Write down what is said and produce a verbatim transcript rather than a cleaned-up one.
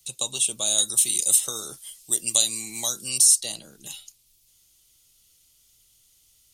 to publish a biography of her written by Martin Stannard.